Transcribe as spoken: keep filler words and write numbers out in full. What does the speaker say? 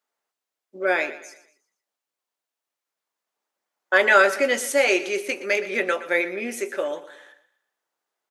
Right. I know, I was gonna say, do you think maybe you're not very musical?